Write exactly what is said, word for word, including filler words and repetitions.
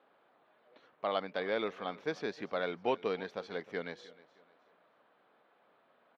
para la mentalidad de los franceses y para el voto en estas elecciones.